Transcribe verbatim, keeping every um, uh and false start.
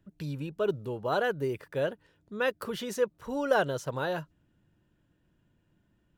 TV पर दोबारा देखकर मैं खुशी से फूला न समाया।